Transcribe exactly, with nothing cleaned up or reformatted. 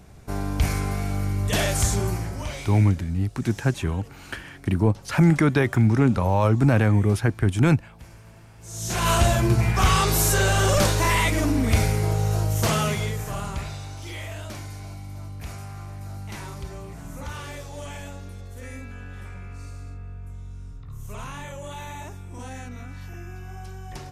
도움을 드리니 뿌듯하죠. 그리고 삼 교대 근무를 넓은 아량으로 살펴주는